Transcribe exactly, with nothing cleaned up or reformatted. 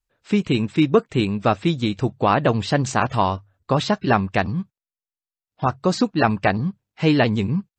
Phi thiện phi bất thiện và phi dị thuộc quả đồng sanh xả thọ, có sắc làm cảnh, hoặc có xúc làm cảnh, hay là những